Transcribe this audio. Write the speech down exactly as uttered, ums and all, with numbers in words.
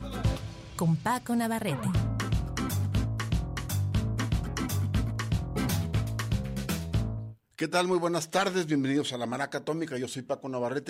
Con Paco Navarrete. ¿Qué tal? Muy buenas tardes, bienvenidos a La Maraca Atómica. Yo soy Paco Navarrete